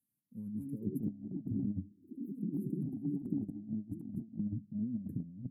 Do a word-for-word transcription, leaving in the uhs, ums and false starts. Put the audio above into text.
Und ich glaube,